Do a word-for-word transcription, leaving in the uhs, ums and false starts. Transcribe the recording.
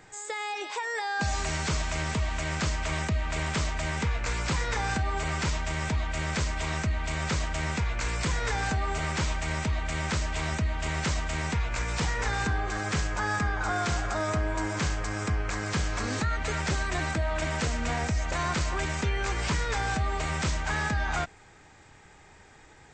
Say hello.